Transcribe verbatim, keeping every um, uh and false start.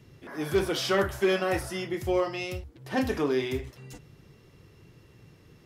Is this a shark fin I see before me? Tentacly?